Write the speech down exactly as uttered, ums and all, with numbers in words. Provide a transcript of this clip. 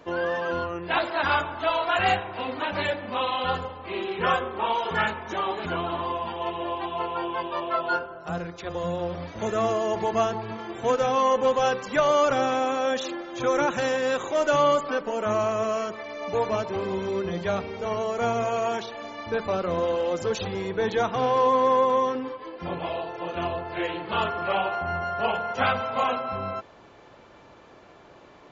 دست هم جاور امت ماست، ایران باد جاودان. هر که با خدا بود خدا بود یارش، شرح خدا سپرد بود و نگهدارش. به فراز و شیب جهان تو با خدا پیمان را محکم کن.